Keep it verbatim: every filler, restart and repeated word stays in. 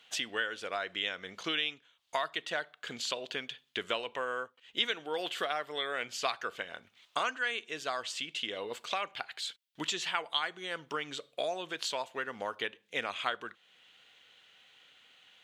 he wears at I B M, including architect, consultant, developer, even world traveler and soccer fan. Andre is our C T O of CloudPaks, which is how I B M brings all of its software to market in a hybrid.